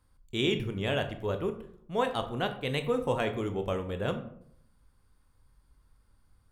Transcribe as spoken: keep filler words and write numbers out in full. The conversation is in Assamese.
এই ধুনীয়া ৰাতিপুৱাটোত মই আপোনাক কেনেকৈ সহায় কৰিব পাৰোঁ মেডাম?